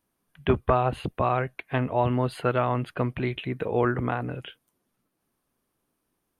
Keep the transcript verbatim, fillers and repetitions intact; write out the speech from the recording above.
Dupas Park and almost surrounds completely the old manor.